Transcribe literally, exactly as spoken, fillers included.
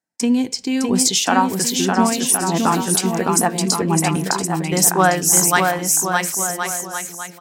it to do was to shut off the food noise that had gone from two thirty-seven to one ninety-five. This was lifeless.